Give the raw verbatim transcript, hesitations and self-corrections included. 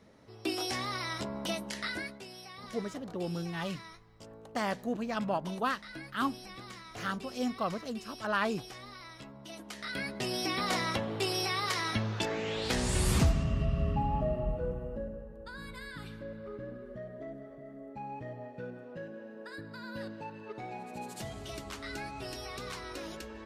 กูไม่ใช่เป็นตัวมึงไงแต่กูพยายามบอกมึงว่าเอ้าถามตัวเองก่อนว่าตัวเองชอบอะไร